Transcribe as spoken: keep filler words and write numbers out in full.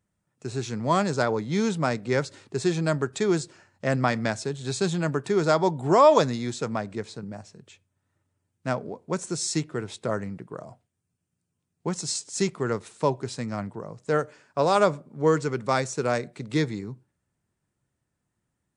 Decision one is I will use my gifts. Decision number two is, and my message. Decision number two is I will grow in the use of my gifts and message. Now, what's the secret of starting to grow? What's the secret of focusing on growth? There are a lot of words of advice that I could give you.